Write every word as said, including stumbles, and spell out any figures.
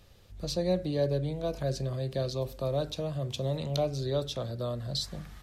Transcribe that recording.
پس اگر بیادبی اینقدر هزینه‌های گزاف دارد چرا همچنان اینقدر زیاد شاهد آن هستیم؟